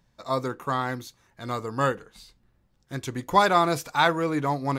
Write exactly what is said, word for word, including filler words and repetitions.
other crimes and other murders. And to be quite honest, I really don't want